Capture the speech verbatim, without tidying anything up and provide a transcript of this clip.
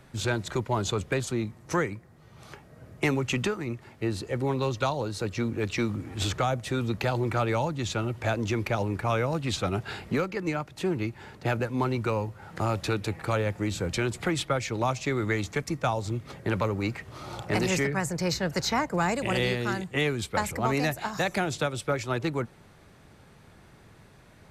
cents coupon, so it's basically free. And what you're doing is every one of those dollars that you that you subscribe to the Calhoun Cardiology Center, Pat and Jim Calhoun Cardiology Center, you're getting the opportunity to have that money go uh, to, to cardiac research. And it's pretty special. Last year we raised fifty thousand dollars in about a week. And, and this here's year, the presentation of the check, right? At one of the UConn It was special. I mean, that, oh. that kind of stuff is special. And I think what